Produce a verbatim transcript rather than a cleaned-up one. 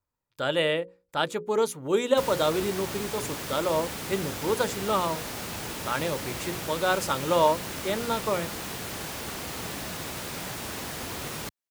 जाले ताचे परस वयल्या पदावेली नोकरी तो सोदतालो हें नकळोच आशिल्लों हांव. ताणें अपेक्षीत पगार सांगलो तेन्ना कळ्ळें.